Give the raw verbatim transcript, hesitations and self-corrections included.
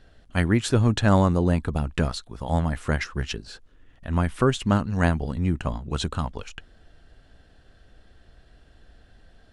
I reached the hotel on the lake about dusk with all my fresh riches, and my first mountain ramble in Utah was accomplished.